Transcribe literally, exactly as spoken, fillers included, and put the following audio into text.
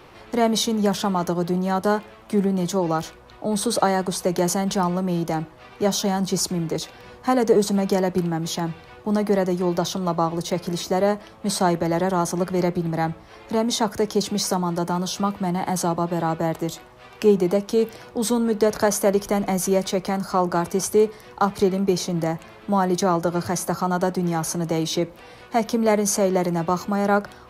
Rəmişin yaşamadığı dünyada gülü necə olar? Onsuz ayaq üstə gəzən canlı meyidəm, yaşayan cismimdir. Hələ də özümə gələ bilməmişəm. Buna görə də yoldaşımla bağlı çəkilişlərə, müsahibələrə razılıq verə bilmirəm. Rəmiş haqda keçmiş zamanda danışmaq mənə əzaba bərabərdir. Qeyd edək ki, uzun müddət xəstəlikdən əziyyət çəkən xalq artisti aprelin beşində müalicə aldığı xəstəxanada dünyasını dəyişib. Həkimlərin səylərinə baxmayaraq,